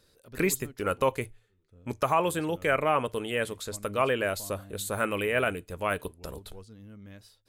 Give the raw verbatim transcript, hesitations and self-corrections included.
Kristittynä toki, mutta halusin lukea Raamatun Jeesuksesta Galileassa, jossa hän oli elänyt ja vaikuttanut.